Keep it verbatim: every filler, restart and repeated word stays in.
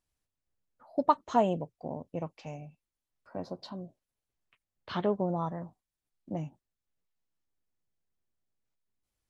호박파이 먹고 이렇게. 그래서 참 다르구나를. 네.